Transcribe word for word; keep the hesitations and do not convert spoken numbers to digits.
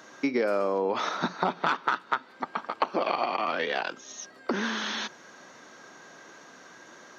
Go. Oh, yes.